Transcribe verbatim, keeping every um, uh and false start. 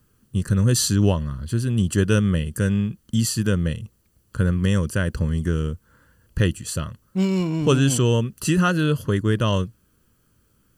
你可能会失望啊，就是你觉得美跟医师的美可能没有在同一个 page 上，嗯，或者是说，其实它就是回归到